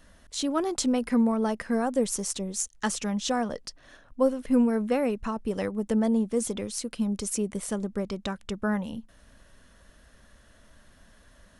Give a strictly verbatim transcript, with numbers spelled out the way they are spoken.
She wanted to make her more like her other sisters, Esther and Charlotte, both of whom were very popular with the many visitors who came to see the celebrated Doctor Burney.